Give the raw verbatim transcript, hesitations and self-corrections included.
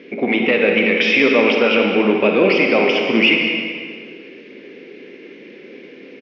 Comitè de direcció dels desenvolupadors i dels projectes.